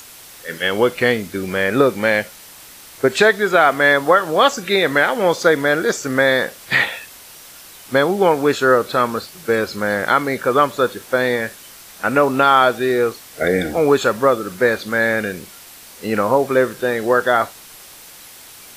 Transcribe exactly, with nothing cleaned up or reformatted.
Hey, man, what can you do, man? Look, man. But check this out, man. Once again, man, I want to say, man, listen, man. Man, we want to wish Earl Thomas the best, man. I mean, because I'm such a fan. I know Nas is. I am. I want to wish our brother the best, man. And, you know, hopefully everything work out